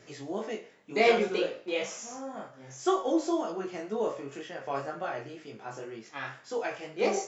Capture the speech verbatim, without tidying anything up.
it's worth it. You then you take it. Yes. Ah. yes. So also we can do a filtration. For example, I live in Pasir Ris, ah. so I can do yes.